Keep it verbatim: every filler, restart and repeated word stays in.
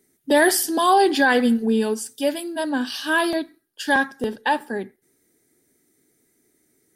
There are smaller driving wheels, giving them a higher tractive effort.